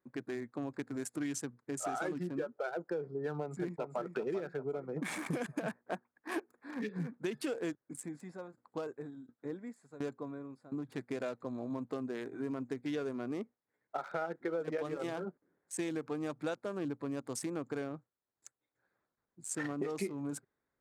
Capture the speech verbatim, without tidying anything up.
Que te como que te destruye ese ese esa Ay, sí, lucha, te ¿no? atascas, le llaman Sí. heptaparteria, seguramente. De hecho, eh, sí sí sabes cuál, el Elvis se sabía comer un sándwich que era como un montón de de mantequilla de maní. Ajá, que era Le diario, ponía ¿no? sí, le ponía plátano y le ponía tocino, creo. Se Es mandó que su mezcla.